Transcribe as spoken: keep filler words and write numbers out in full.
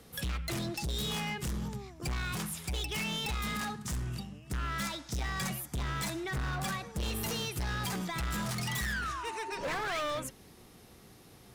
What's happening here? Let's figure it out. I just gotta know what this is all about. Girls!